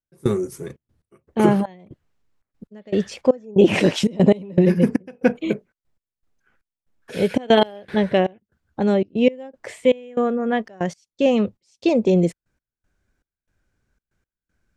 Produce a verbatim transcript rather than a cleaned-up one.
そうなんですね。あ、はい。なんか一個人で行くわけではないので、別に。え、ただ、なんか、あの、留学生用のなんか試験試験っていうんです